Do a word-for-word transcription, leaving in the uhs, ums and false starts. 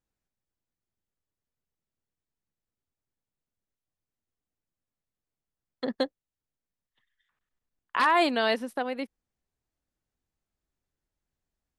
Ay, no, eso está muy difícil.